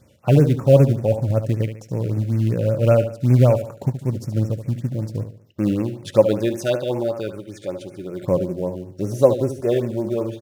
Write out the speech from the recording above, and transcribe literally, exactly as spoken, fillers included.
alle Rekorde gebrochen hat direkt so irgendwie, äh, oder mega auch geguckt wurde, zumindest auf YouTube und so. Mhm. Ich glaube, in dem Zeitraum hat er wirklich ganz schön viele Rekorde gebrochen. Das ist auch das Game, wo, glaube ich,